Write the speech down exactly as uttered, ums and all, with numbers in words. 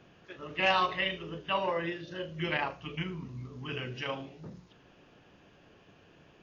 The gal came to the door. He said, "Good afternoon, Widow Jones."